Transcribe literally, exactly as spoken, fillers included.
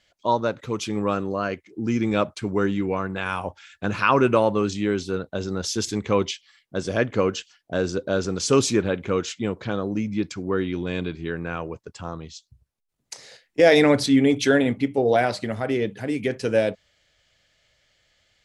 all that coaching run like leading up to where you are now? And how did all those years as an assistant coach, as a head coach, as, as an associate head coach, you know, kind of lead you to where you landed here now with the Tommies? Yeah. You know, it's a unique journey, and people will ask, you know, how do you, how do you get to that